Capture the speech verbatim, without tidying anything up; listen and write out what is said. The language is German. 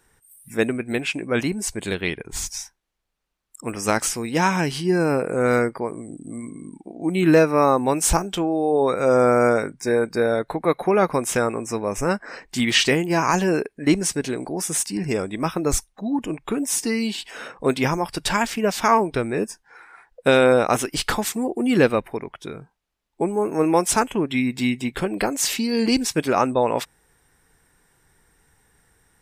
wenn du mit Menschen über Lebensmittel redest und du sagst so, ja, hier, äh, Unilever, Monsanto, äh, der, der Coca-Cola-Konzern und sowas, ne? Die stellen ja alle Lebensmittel im großen Stil her und die machen das gut und günstig und die haben auch total viel Erfahrung damit. Äh, also ich kaufe nur Unilever-Produkte. Und, und Monsanto, die, die, die können ganz viel Lebensmittel anbauen auf